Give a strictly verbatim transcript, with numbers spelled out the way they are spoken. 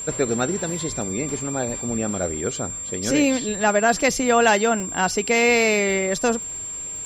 Pero que Madrid también se está muy bien, que es una comunidad maravillosa, señores. Sí, la verdad es que sí. Hola, John. Así que esto es...